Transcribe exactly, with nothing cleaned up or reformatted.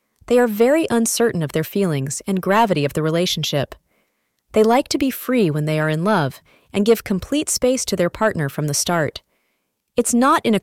They are very uncertain of their feelings and gravity of the relationship. They like to be free when they are in love and give complete space to their partner from the start. It's not in a